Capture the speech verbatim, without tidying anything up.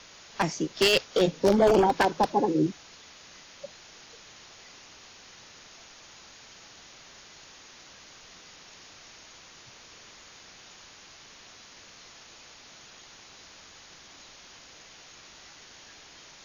Así que es como una carta para mí.